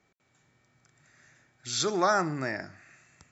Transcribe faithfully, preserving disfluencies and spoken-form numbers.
желанная